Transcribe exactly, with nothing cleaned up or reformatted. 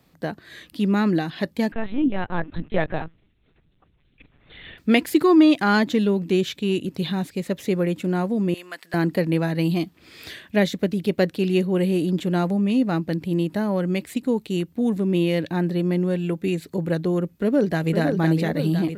कि मामला हत्या का है या आत्महत्या का। मेक्सिको में आज लोग देश के इतिहास के सबसे बड़े चुनावों में मतदान करने वाले हैं। राष्ट्रपति के पद के लिए हो रहे इन चुनावों में वामपंथी नेता और मेक्सिको के पूर्व मेयर आंद्रे मैनुएल लोपेज ओब्रादोर प्रबल दावेदार माने जा रहे हैं।